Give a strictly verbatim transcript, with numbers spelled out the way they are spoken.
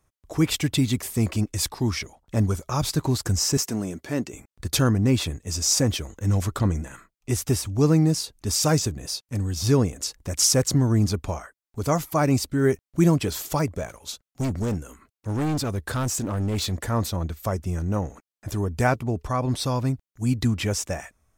Quick strategic thinking is crucial, and with obstacles consistently impending, determination is essential in overcoming them. It's this willingness, decisiveness, and resilience that sets Marines apart. With our fighting spirit, we don't just fight battles, we win them. Marines are the constant our nation counts on to fight the unknown. And through adaptable problem solving, we do just that.